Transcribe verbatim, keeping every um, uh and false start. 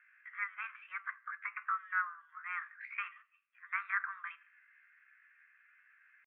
Tendència pot portar cap a un nou model docent i donar lloc a un veritable